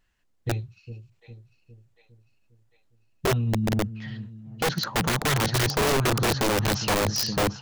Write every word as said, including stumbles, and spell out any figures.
对，嗯，就是丑八怪好像是日本歌手他写的词。